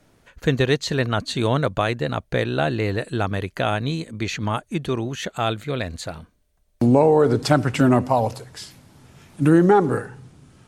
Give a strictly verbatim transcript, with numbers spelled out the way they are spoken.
F'indirizz lin-nazzjon Biden appella lill-Amerikani biex ma idurux għal violenza. Lower the temperature in our politics. And to remember,